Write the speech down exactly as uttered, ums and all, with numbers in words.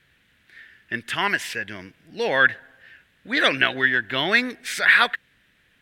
And Thomas said to him, Lord, we don't know where you're going, so how